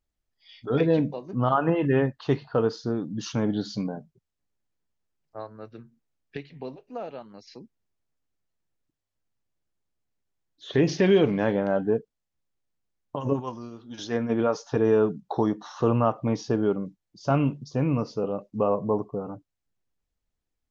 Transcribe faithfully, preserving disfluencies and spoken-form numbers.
Peki Böyle balık nane ile kekik arası düşünebilirsin belki. anladım. Peki balıkla aran nasıl? Şey seviyorum ya genelde. Alabalığı üzerine biraz tereyağı koyup fırına atmayı seviyorum. Sen senin nasıl ara, ba- balıkla aran?